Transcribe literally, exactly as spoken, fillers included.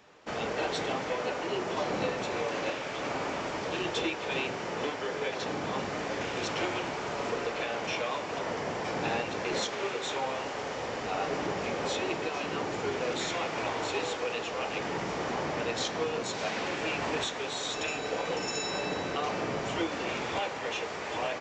And that's done by that little pump there to your left. Little T K lubricating pump is driven from the camshaft and it's full of oil. Uh, you can see it going up through those side passes when it's running, and it squirts a heavy viscous steam oil up through the high pressure pipe